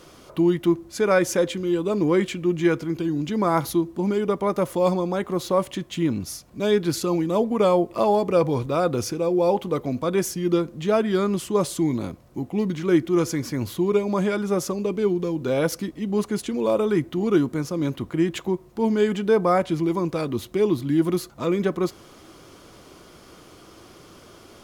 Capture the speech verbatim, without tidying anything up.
gratuito será às sete e meia da noite do dia trinta e um de março, por meio da plataforma Microsoft Teams. Na edição inaugural, a obra abordada será o Alto da Compadecida, de Ariano Suassuna. O Clube de Leitura Sem Censura é uma realização da B U da UDESC e busca estimular a leitura e o pensamento crítico por meio de debates levantados pelos livros, além de aproximar